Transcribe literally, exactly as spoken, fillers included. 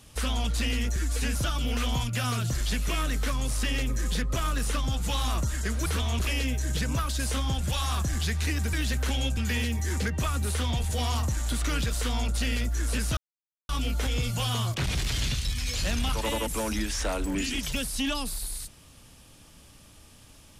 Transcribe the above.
Santé, c'est ça mon langage. J'ai pas les consignes, j'ai parlé sans voix. Et oui, Sandrine, j'ai marché sans voix. J'écris depuis, j'ai compte ligne, mais pas de sang-froid. Tout ce que j'ai ressenti, c'est ça mon combat. M A S, banlieue sale musique de silence.